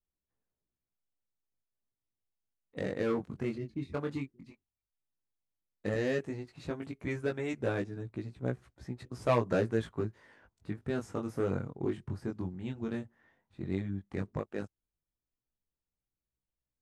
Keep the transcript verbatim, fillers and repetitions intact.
É, é o- tem gente que chama de, de- é, tem gente que chama de crise da meia-idade, né? Porque a gente vai sentindo saudade das coisas. Tive pensando essa- hoje por ser domingo, né? Tirei o tempo para pensar.